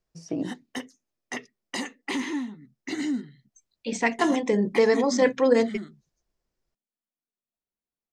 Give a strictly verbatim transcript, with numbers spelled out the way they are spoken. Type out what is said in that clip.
Sí, Exactamente, debemos ser prudentes.